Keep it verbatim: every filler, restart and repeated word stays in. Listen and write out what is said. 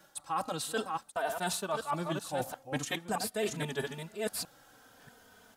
partnerne selv, der fastsætter rammevilkår, men du skal ikke blande staten ind i det. Det er en et.